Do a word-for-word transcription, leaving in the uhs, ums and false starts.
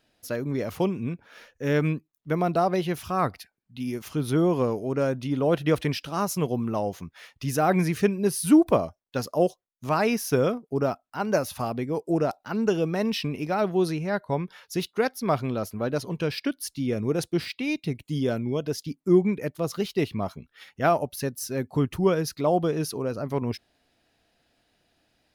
sei irgendwie erfunden. Ähm, wenn man da welche fragt, die Friseure oder die Leute, die auf den Straßen rumlaufen, die sagen, sie finden es super, dass auch Weiße oder andersfarbige oder andere Menschen, egal wo sie herkommen, sich Dreads machen lassen, weil das unterstützt die ja nur, das bestätigt die ja nur, dass die irgendetwas richtig machen. Ja, ob es jetzt äh, Kultur ist, Glaube ist oder es einfach nur